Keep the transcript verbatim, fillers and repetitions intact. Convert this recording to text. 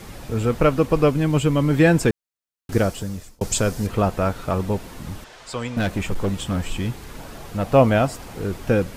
że prawdopodobnie może mamy więcej graczy niż w poprzednich latach, albo są inne jakieś okoliczności. Natomiast te